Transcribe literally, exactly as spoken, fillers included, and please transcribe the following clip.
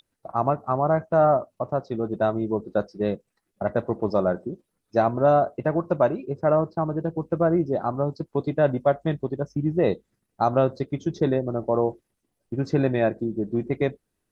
আমার আমার একটা কথা ছিল যেটা আমি বলতে চাচ্ছি যে আর একটা প্রপোজাল আর কি, যে আমরা এটা করতে পারি। এছাড়া হচ্ছে আমরা যেটা করতে পারি যে আমরা হচ্ছে প্রতিটা ডিপার্টমেন্ট প্রতিটা সিরিজে আমরা হচ্ছে কিছু ছেলে মনে করো কিছু ছেলে মেয়ে আর কি, যে দুই থেকে